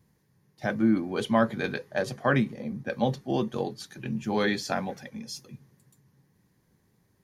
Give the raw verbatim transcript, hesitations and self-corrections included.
Taboo was marketed as a party game that multiple adults could enjoy simultaneously.